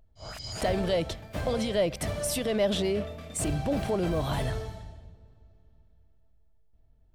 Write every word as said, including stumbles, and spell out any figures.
Time Break, en direct sur M R G, c'est bon pour le moral.